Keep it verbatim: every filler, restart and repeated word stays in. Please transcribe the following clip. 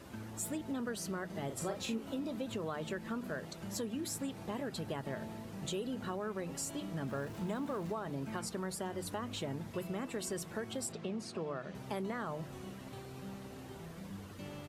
Sleep Number smart beds let you individualize your comfort so you sleep better together. J D Power ranks Sleep Number number one in customer satisfaction with mattresses purchased in-store. And now,